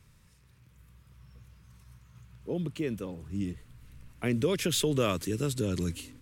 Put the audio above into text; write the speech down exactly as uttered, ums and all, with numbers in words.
Onbekend al, hier. Een Duitser soldaat, ja, dat is duidelijk.